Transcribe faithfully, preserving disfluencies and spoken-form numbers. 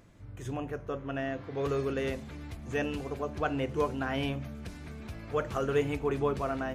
কিছুমান ক্ষেত্ৰত মানে ক'বলৈ গ'লে যেন ক'ৰবাত নেটৱৰ্ক নাই, ক'ৰবাত ভালদৰে সেই কৰিবই পৰা নাই।